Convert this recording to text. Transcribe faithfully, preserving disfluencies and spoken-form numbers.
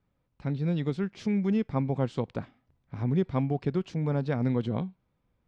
당신은 이것을 충분히 반복할 수 없다. 아무리 반복해도 충분하지 않은 거죠.